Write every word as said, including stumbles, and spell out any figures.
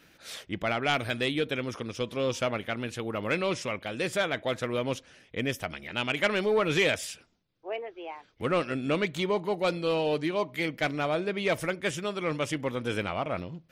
Y para hablar de ello tenemos con nosotros a Mari Carmen Segura Moreno, su alcaldesa, a la cual saludamos en esta mañana. Mari Carmen, muy buenos días. Buenos días. Bueno, no, no me equivoco cuando digo que el Carnaval de Villafranca es uno de los más importantes de Navarra, ¿no?